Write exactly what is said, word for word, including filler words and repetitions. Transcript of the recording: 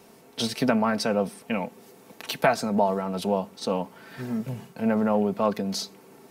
just to keep that mindset of, you know, keep passing the ball around as well. So mm-hmm. I never know with Pelicans.